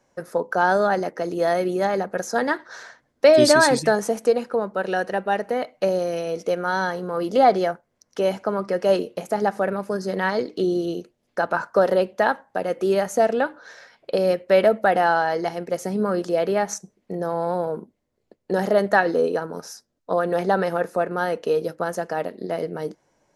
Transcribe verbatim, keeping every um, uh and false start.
enfocado a la calidad de vida de la persona, Sí, pero sí, sí, sí. entonces tienes como por la otra parte eh, el tema inmobiliario, que es como que, ok, esta es la forma funcional y capaz correcta para ti de hacerlo, eh, pero para las empresas inmobiliarias no, no es rentable, digamos, o no es la mejor forma de que ellos puedan sacar la- el mayor.